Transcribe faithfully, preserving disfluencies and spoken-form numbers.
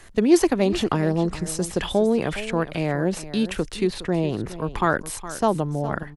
The music of ancient Ireland consisted wholly of short airs, each with two strains, or parts, seldom more.